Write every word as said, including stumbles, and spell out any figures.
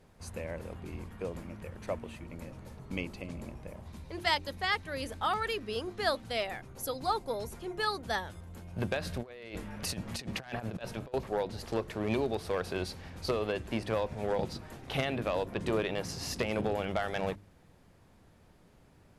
It's there, they'll be building it there, troubleshooting it, maintaining it there. In fact, a factory is already being built there, so locals can build them. The best way to, to try and have the best of both worlds is to look to renewable sources so that these developing worlds can develop, but do it in a sustainable and environmentally